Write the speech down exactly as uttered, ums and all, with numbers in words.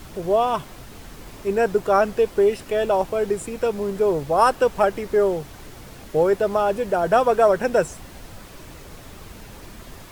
वाह, इन दुकान ते पेश कयल ऑफर ॾिसी त मुंहिंजो वात फाटी पियो। पोइ त मां अॼु ॾाढा वॻा वठंदसि।